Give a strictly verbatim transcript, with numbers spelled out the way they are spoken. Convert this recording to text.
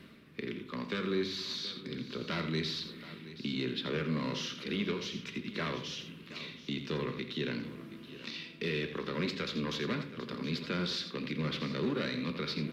El conocerles, el tratarles y el sabernos queridos y criticados y todo lo que quieran. Eh, protagonistas no se van, protagonistas continúa su andadura en otras